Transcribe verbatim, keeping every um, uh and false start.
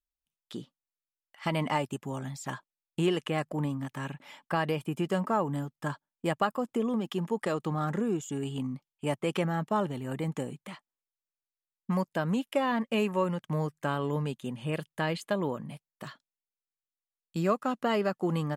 Ki, hänen äitipuolensa, ilkeä kuningatar, kadehti tytön kauneutta ja pakotti Lumikin pukeutumaan ryysyihin ja tekemään palvelijoiden töitä. Mutta mikään ei voinut muuttaa Lumikin herttaista luonnetta. Joka päivä kuningatar